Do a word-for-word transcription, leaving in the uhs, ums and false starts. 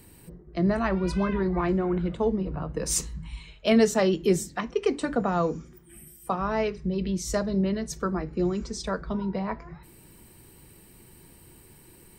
And then I was wondering why no one had told me about this. And as I, is, I think it took about five, maybe seven minutes for my feeling to start coming back.